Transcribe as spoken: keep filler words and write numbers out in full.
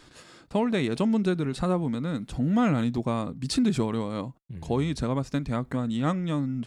서울대 예전 문제들을 찾아보면은 정말 난이도가 미친 듯이 어려워요. 음. 거의 제가 봤을 땐 대학교 한 이 학년